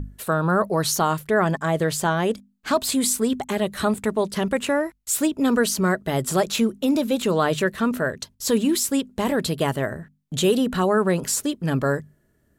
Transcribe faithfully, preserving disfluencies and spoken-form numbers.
Firmer or softer on either side? Helps you sleep at a comfortable temperature? Sleep Number Smart Beds let you individualize your comfort so you sleep better together. J D Power ranks Sleep Number